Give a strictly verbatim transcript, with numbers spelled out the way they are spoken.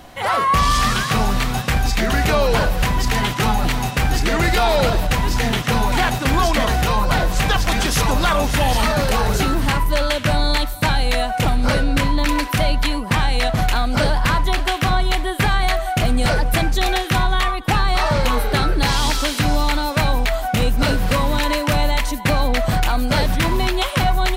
Here we go. Here we go. Captain Luna, step with your stilettos on. Got you hot, feel it burn like fire. Come with me, let me take you higher. I'm the object of all your desire, and your attention is all I require. Don't stop now, cause you on a roll. Make me go anywhere that you go. I'm that dream in your head when